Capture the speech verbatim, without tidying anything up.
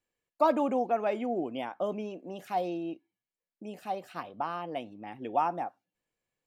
ก็ดูๆกันไว้อยู่เนี่ย เออ มี มีใคร มีใครขายบ้าน อะไรอย่างงี้ไหม? หรือว่าแบบ